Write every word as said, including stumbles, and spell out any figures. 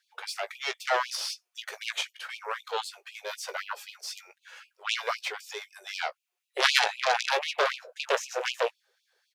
Because that could tell us the connection between wrinkles and peanuts and elephants and we got your theme in the app. Yeah, yeah. I mean, people see something